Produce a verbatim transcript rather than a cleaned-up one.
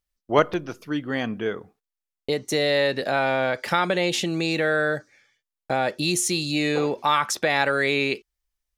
What did the three grand do? It did a uh, combination meter, uh, E C U, aux battery,